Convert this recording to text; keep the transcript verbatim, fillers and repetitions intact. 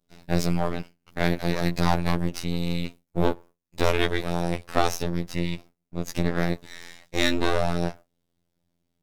as a Mormon, right? I, I dotted every T, whoop, dotted every I, crossed every T. Let's get it right. And, uh,